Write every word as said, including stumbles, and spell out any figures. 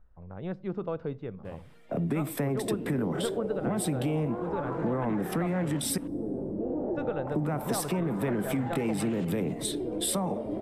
A big thanks to Pillars. Once again, we're on the three hundred six who got the skin event a few days in advance. So,